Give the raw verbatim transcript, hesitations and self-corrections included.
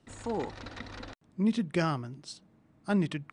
four. Knitted garments are knitted